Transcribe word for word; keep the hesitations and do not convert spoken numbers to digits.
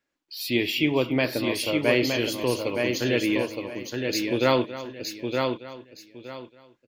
Si així ho admeten els serveis gestors de la Conselleria, es podrà